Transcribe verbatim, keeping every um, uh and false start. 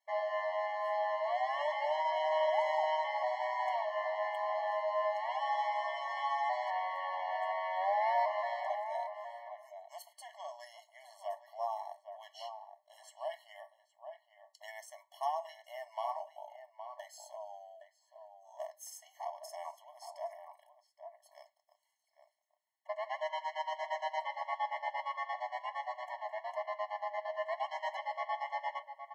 This particular lead uses our glide, which is right here, and it's in poly and monopole. So let's see how it sounds with a stutter on it.